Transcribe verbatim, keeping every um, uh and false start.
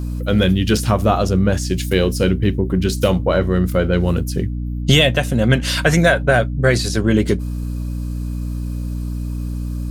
And then you just have that as a message field so that people could just dump whatever info they wanted to. Yeah, definitely. I mean, I think that that raises a really good